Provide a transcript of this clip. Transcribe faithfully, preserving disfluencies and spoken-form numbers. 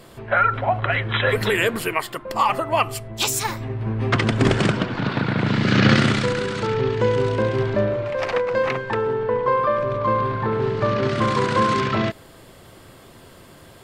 Help, for God's sake! Quickly, Ebbs, we must depart at once. Yes, sir.